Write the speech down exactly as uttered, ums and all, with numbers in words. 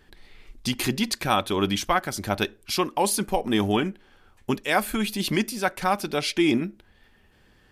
die Kreditkarte oder die Sparkassenkarte schon aus dem Portemonnaie holen und ehrfürchtig mit dieser Karte da stehen,